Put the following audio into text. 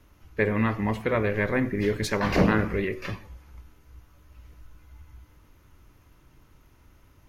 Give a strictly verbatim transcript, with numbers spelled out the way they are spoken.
Pero una atmósfera de guerra impidió que se avanzara en el proyecto.